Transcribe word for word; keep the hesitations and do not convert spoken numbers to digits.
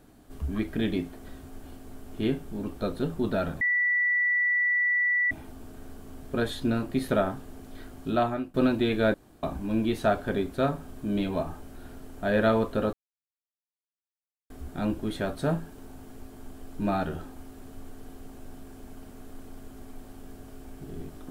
विक्रीडित हे वृत्ताचं उदाहरण। प्रश्न तिसरा, लहानपण देगा मुंगी साखरेचा मेवा, ऐरावत अंकुशाचा मार।